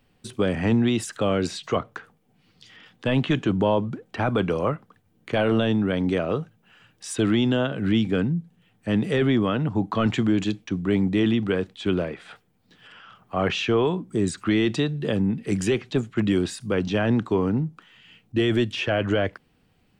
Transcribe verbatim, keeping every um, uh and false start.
by Henry Scar's Truck. Thank you to Bob Tabador, Caroline Rangel, Serena Regan, and everyone who contributed to bring Daily Breath to life. Our show is created and executive produced by Jan Cohen, David Shadrack,